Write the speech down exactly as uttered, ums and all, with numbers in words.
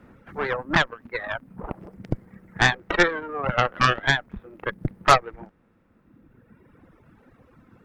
we'll never get, and two are, are absent, but probably won't